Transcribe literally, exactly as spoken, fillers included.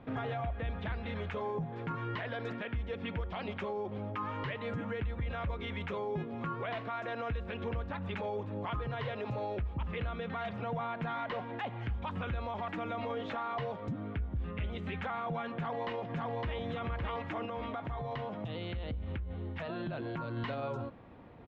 Fire up them candy me too. Tell them Mister D J fi go turn it up. Ready we ready we not go give it up. Work hard and no listen to no chatty mouth. Come in anymore. I feel on me vibes no water though. Hey, hustle them a hustle them on shower. And you see car one tower, tower. And you're my town for number power. Hey hey, hello hello.